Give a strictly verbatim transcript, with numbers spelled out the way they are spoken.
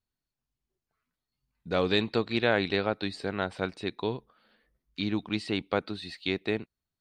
Dauden tokira ailegatu izana azaltzeko hiru krisi aipatu zizkieten